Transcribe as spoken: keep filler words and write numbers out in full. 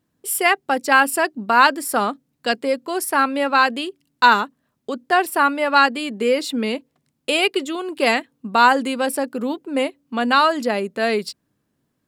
उन्नैस सए पचासक बादसँ कतेको साम्यवादी आ उत्तर साम्यवादी देशमे एक जूनकेँ बाल दिवसक रूपमे मनाओल जाइत अछि।